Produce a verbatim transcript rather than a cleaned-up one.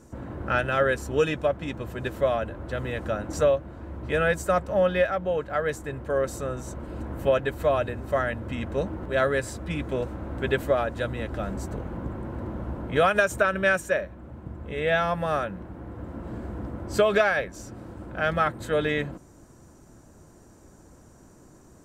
and arrest a whole heap of people for defraud Jamaicans. So, you know, it's not only about arresting persons for defrauding foreign people. We arrest people for defraud Jamaicans too. You understand me, I say? Yeah, man. So, guys, I'm actually